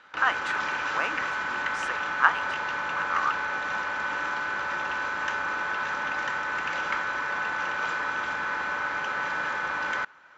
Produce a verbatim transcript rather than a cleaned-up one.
I took it away with me to say night, he went on.